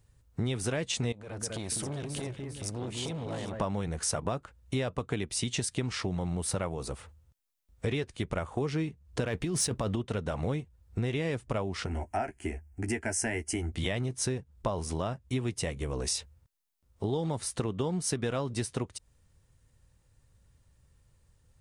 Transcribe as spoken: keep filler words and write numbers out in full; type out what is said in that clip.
Невзрачные городские сумерки с глухим лаем помойных собак и апокалипсическим шумом мусоровозов. Редкий прохожий торопился под утро домой, ныряя в проушину арки, где косая тень пьяницы ползла и вытягивалась. Ломов с трудом собирал деструктив.